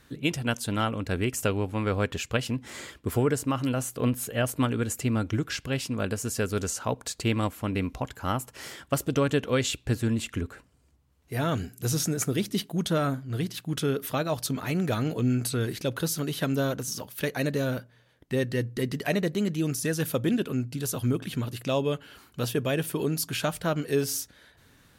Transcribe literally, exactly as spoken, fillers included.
international unterwegs. Darüber wollen wir heute sprechen. Bevor wir das machen, lasst uns erstmal über das Thema Glück sprechen, weil das ist ja so das Hauptthema von dem Podcast. Was bedeutet euch persönlich Glück? Ja, das ist ein, ist ein richtig guter, eine richtig gute Frage auch zum Eingang. Und äh, ich glaube, Christoph und ich haben da, das ist auch vielleicht einer der Der, der, der, eine der Dinge, die uns sehr, sehr verbindet und die das auch möglich macht. Ich glaube, was wir beide für uns geschafft haben, ist